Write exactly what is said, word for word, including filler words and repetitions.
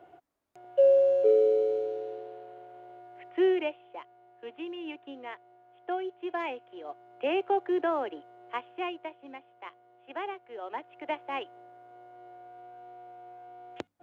普通列車富士見行きが人市場駅を帝国通り発車いたしました。しばらくお待ちください。